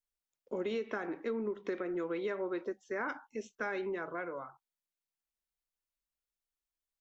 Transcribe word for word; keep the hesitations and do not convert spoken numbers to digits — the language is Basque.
Horietan ehun urte baino gehiago betetzea ez da hain arraroa.